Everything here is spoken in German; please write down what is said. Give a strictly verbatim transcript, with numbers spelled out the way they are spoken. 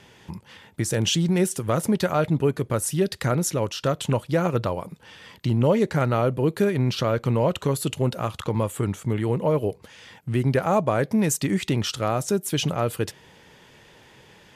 Bis entschieden ist, was mit der alten Brücke passiert, kann es laut Stadt noch Jahre dauern. Die neue Kanalbrücke in Schalke Nord kostet rund acht Komma fünf Millionen Euro. Wegen der Arbeiten ist die Üchtingstraße zwischen Alfred